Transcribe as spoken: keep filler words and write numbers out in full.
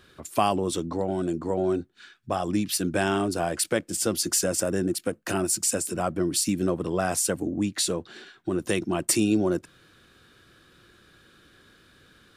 Our followers are growing and growing by leaps and bounds. I expected some success. I didn't expect the kind of success that I've been receiving over the last several weeks. So I want to thank my team. I want to